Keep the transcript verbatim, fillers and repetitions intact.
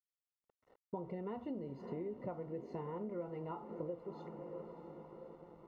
One can imagine these two, covered with sand, running up the little stream.